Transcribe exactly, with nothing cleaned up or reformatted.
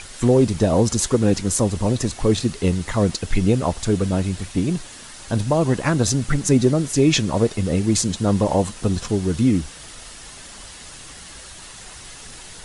Floyd Dell's discriminating assault upon it is quoted in Current Opinion, October nineteen fifteen, and Margaret Anderson prints a denunciation of it in a recent number of The Literal Review.